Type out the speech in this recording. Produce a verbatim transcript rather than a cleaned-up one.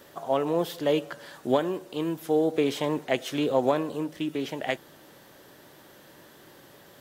Almost like one in four patient actually, or one in three patient actually